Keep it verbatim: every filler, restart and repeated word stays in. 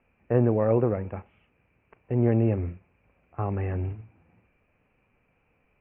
in the world around us. In your name, amen.